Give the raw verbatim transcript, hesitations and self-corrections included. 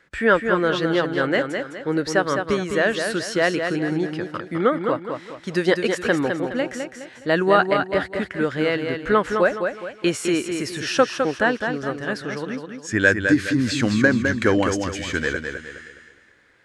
Plus un plan d'ingénieur bien net, on observe un paysage social, économique, enfin humain, quoi, qui devient extrêmement complexe. La loi, elle percute le réel de plein fouet, et c'est ce choc frontal qui nous intéresse aujourd'hui. C'est la définition même du chaos institutionnel.